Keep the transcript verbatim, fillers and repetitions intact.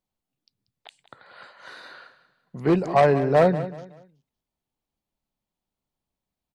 Will I learn?